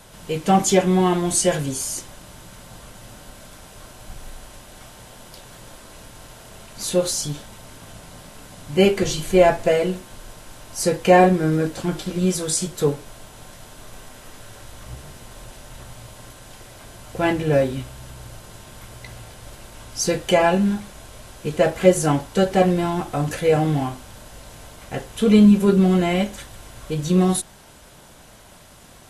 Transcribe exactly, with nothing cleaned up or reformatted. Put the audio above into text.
est entièrement à mon service. Sourcils. Dès que j'y fais appel, ce calme me tranquillise aussitôt. Coin de l'œil. Ce calme est à présent totalement ancré en moi, à tous les niveaux de mon être et dimensions.